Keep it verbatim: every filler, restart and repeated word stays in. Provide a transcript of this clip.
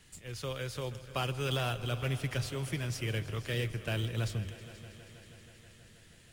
Eso, eso parte de la, de la planificación financiera, creo que ahí es que está el, el asunto.